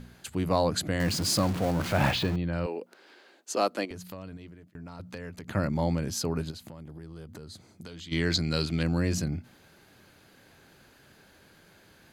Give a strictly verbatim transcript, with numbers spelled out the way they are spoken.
we've all experienced in some form or fashion, you know. So I think it's fun, and even if you're not there at the current moment, it's sort of just fun to relive those those years and those memories. And